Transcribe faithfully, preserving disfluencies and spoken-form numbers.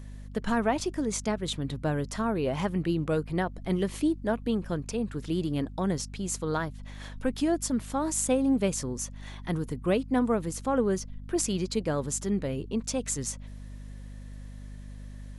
The piratical establishment of Barataria having been broken up, and Lafitte, not being content with leading an honest, peaceful life, procured some fast-sailing vessels, and with a great number of his followers proceeded to Galveston Bay in Texas.